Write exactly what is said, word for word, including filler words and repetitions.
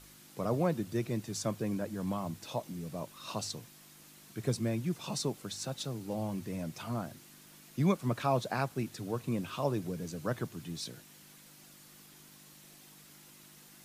But I wanted to dig into something that your mom taught you about hustle. Because, man, you've hustled for such a long damn time. You went from a college athlete to working in Hollywood as a record producer.